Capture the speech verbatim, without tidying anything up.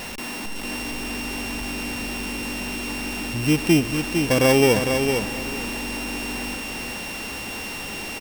ютуб пороло